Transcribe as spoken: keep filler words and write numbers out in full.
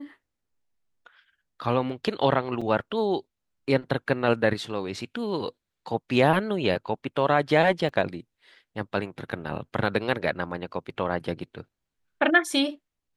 Kalau mungkin orang luar tuh yang terkenal dari Sulawesi itu kopi anu ya, kopi Toraja aja kali. Yang paling terkenal. Pernah dengar nggak namanya kopi Toraja gitu? Pernah sih.